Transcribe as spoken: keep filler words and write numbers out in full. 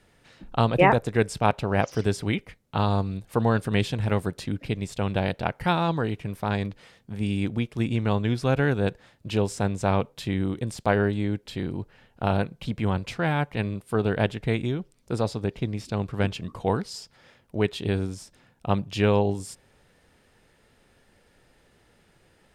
Um, I yeah. think that's a good spot to wrap for this week. Um, for more information, head over to kidney stone diet dot com, where you can find the weekly email newsletter that Jill sends out to inspire you, to uh, keep you on track and further educate you. There's also the Kidney Stone Prevention course, which is um, Jill's